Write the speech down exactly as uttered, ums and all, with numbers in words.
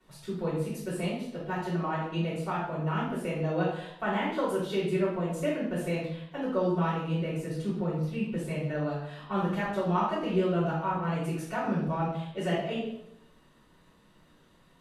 was two point six percent. The platinum mining index five point nine percent lower. Financials have shed zero point seven percent, and the gold mining index is two point three percent lower. On the capital market, the yield on the R one eighty-six government bond is at eight